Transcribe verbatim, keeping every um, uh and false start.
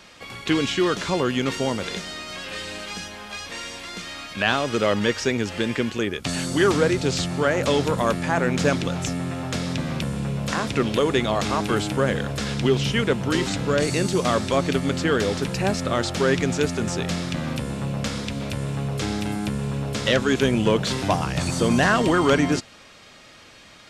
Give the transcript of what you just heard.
to ensure color uniformity. Now that our mixing has been completed, we're ready to spray over our pattern templates. After loading our hopper sprayer, we'll shoot a brief spray into our bucket of material to test our spray consistency. Everything looks fine, so now we're ready to